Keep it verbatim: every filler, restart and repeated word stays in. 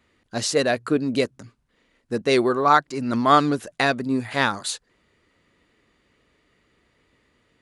I said I couldn't get them, that they were locked in the Monmouth Avenue house.